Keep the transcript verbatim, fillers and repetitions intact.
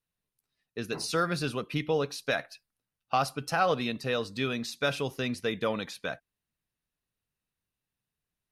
is that service is what people expect. Hospitality entails doing special things they don't expect.